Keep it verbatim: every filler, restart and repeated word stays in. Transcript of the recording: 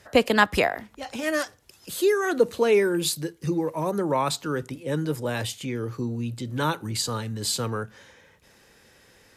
picking up here. Yeah, Hannah, here are the players that, who were on the roster at the end of last year who we did not re-sign this summer.